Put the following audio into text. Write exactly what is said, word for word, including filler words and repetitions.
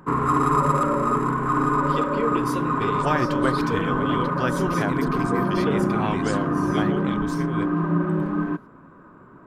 He appeared in seven bays. White Wagtail and Black Cat King fishes are rare.